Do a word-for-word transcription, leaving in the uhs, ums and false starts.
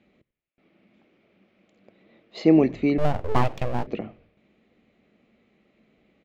все мультфильмы маки мудро